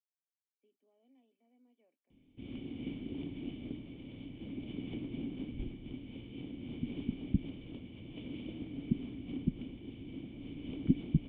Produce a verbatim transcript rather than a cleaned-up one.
situado en la isla de Mallorca.